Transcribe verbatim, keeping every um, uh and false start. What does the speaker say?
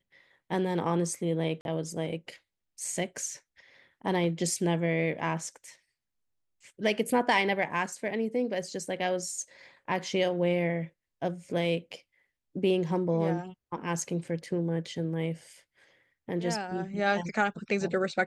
And then honestly, like I was like six and I just never asked. Like, it's not that I never asked for anything, but it's just like I was actually aware of like being humble yeah. and not asking for too much in life and just yeah, yeah, to kind of put things into perspective.